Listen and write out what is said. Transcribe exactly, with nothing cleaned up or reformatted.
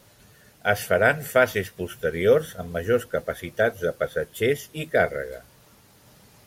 Es faran fases posteriors amb majors capacitats de passatgers i càrrega.